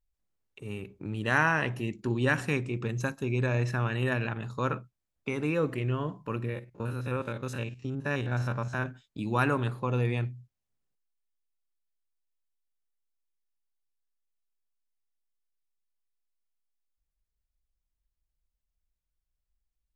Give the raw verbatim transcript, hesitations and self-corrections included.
Eh, mirá que tu viaje que pensaste que era de esa manera la mejor, creo que no, porque puedes hacer otra cosa distinta y la vas a pasar igual o mejor de bien.